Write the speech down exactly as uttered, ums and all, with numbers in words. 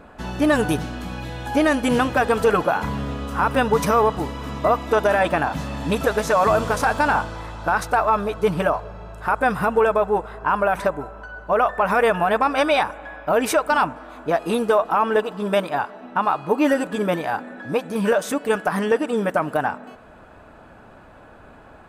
Tinangdin, tinangdin nong kagam celuka. Hapem bucaw wapu, waktu darai kana. Nito kese olo em kasak kana. Kasta am mitin hilo. Hapem hambula babu amla tabu. Olo palhare mone bam emia. Alisok kanam. Ya indo am lagi gin benia. Ama bugi lagi gin benia. Mitin hilo sukrem tahan lagi in metam kana.